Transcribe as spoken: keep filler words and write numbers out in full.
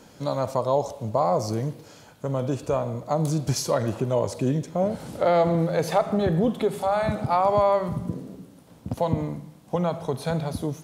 in einer verrauchten Bar singt. Wenn man dich dann ansieht, bist du eigentlich genau das Gegenteil. Ähm, es hat mir gut gefallen, aber von hundert Prozent hast du